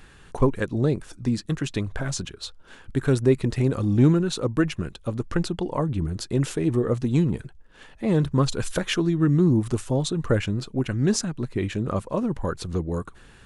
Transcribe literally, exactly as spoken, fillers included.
quote at length these interesting passages because they contain a luminous abridgment of the principal arguments in favor of the Union, and must effectually remove the false impressions which a misapplication of other parts of the work